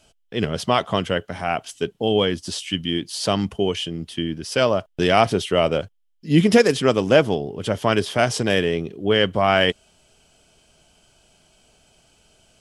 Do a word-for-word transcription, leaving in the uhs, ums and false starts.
you know, a smart contract perhaps that always distributes some portion to the seller, the artist rather. You can take that to another level, which I find is fascinating, whereby